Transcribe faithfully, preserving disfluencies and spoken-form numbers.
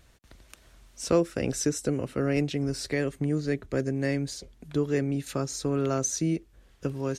Solfaing's system of arranging the scale of music by the names do, re, mi, fa, sol, la, si avoids